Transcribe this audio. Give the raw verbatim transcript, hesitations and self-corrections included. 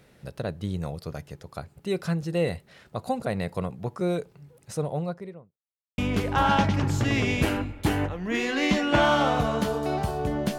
だったら D の音だけとかっていう感じで、まあ、今回ねこの僕その音楽理論